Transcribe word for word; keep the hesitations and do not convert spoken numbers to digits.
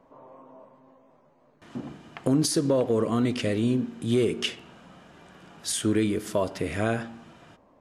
انس با قرآن کریم یک، سوره فاتحه